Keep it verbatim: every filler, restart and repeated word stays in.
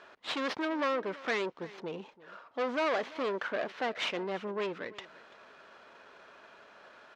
She was no longer frank with me, although I think her affection never wavered.